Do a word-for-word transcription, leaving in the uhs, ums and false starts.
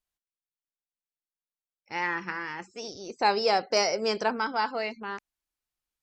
Ajá, sí, sabía. pe- Mientras más bajo es más.